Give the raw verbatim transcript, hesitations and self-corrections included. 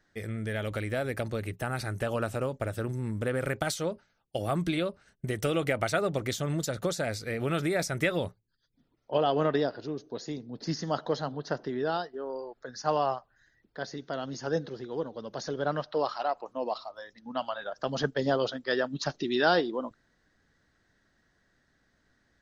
de la localidad de Campo de Criptana, Santiago Lázaro, para hacer un breve repaso o amplio de todo lo que ha pasado, porque son muchas cosas. Eh, buenos días, Santiago. Hola, buenos días, Jesús. Pues sí, muchísimas cosas, mucha actividad. Yo pensaba casi para mis adentros, digo, bueno, cuando pase el verano esto bajará. Pues no baja de ninguna manera. Estamos empeñados en que haya mucha actividad y, bueno,